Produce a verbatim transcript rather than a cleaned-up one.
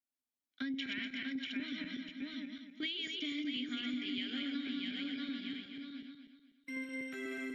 On track, on track. Please stand behind the yellow line.